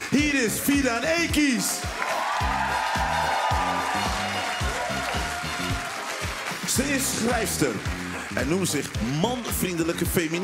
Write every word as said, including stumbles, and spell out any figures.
Hier is Fidan Ekiz. Ze is schrijfster en noemt zich manvriendelijke feministe.